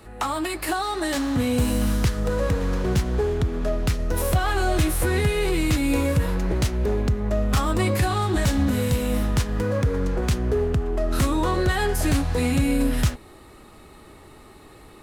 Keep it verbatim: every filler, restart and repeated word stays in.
I'm becoming me, finally free. I'm becoming me, who I'm meant to be.